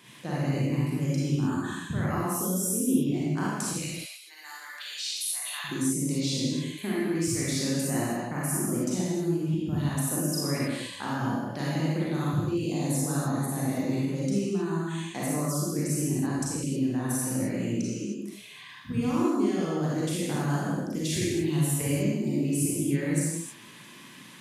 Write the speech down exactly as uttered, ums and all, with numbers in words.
diabetic macular edema. We're also seeing an uptick in the number of patients that have this condition. Current research shows that approximately ten million people have some sort of uh, diabetic retinopathy as well as diabetic macular edema, as well as we're seeing an uptick in vascular A M D. We all know what the, uh, the treatment has been in recent years.